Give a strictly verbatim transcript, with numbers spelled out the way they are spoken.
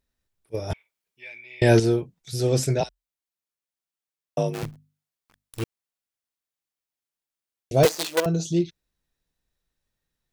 Boah. Ja, ne, also so was in der ähm, ich weiß nicht, woran das liegt.